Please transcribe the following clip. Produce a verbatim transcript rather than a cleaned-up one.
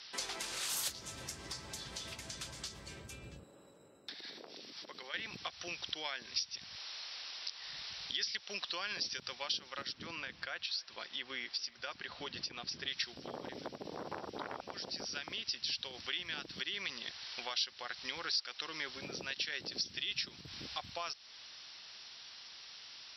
Поговорим о пунктуальности. Если пунктуальность – это ваше врожденное качество, и вы всегда приходите на встречу вовремя, то вы можете заметить, что время от времени ваши партнеры, с которыми вы назначаете встречу, опаздывают.